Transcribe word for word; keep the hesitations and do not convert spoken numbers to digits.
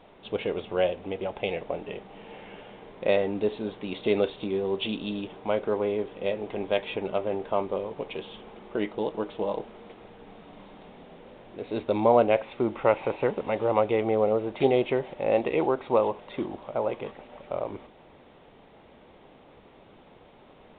Just wish it was red. Maybe I'll paint it one day. And this is the stainless steel G E microwave and convection oven combo, which is pretty cool. It works well. This is the Mulinex food processor that my grandma gave me when I was a teenager, and it works well too. I like it. Um,